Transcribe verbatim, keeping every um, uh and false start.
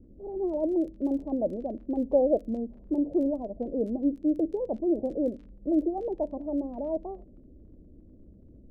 ไม่ได้ว่ามันทำแบบนี้กับมันโกหกมึงมันคุยไลน์กับคนอื่นมันไปเที่ยวกับผู้หญิงคนอื่นมึงคิดว่ามันจะพัฒนาได้ปะ